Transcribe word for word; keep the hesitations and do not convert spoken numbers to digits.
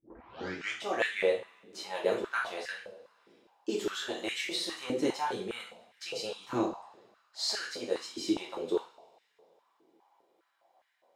援救人员请了两组大学生，一组是连续四天在家里面进行一套设计的一系列动作，